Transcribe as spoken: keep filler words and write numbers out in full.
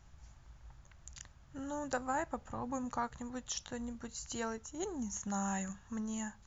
ну давай попробуем как нибудь что нибудь сделать я не знаю мне